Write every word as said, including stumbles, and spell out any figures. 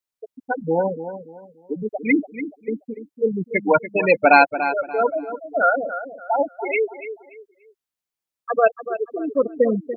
Tá bom. Eu nem sei se ele chegou a celebrar. Tá ok. Agora, agora, isso é importante.